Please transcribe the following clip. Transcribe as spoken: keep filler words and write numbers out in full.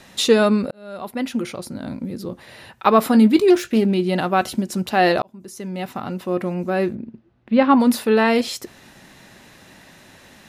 Schirm äh, auf Menschen geschossen irgendwie so. Aber von den Videospielmedien erwarte ich mir zum Teil auch ein bisschen mehr Verantwortung, weil wir haben uns vielleicht